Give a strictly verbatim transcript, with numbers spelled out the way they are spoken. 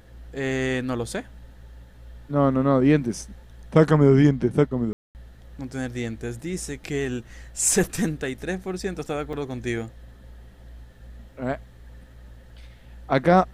Eh, no lo sé. No, no, no, dientes. Sácame los dientes, sácame los. No tener dientes. Dice que el setenta y tres por ciento está de acuerdo contigo. Eh. Acá